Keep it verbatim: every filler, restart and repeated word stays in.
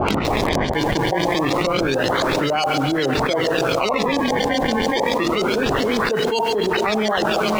throughout the years. So I want to give you a book because this is a book that is unlike